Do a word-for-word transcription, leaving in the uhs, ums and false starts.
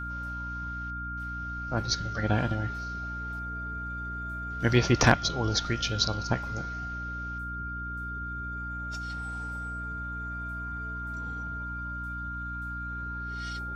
I'm just going to bring it out anyway. Maybe if he taps all his creatures, I'll attack with it.